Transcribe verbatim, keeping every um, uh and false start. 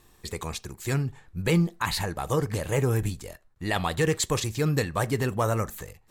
de construcción, ven a Salvador Guerrero Hevilla, la mayor exposición del Valle del Guadalhorce.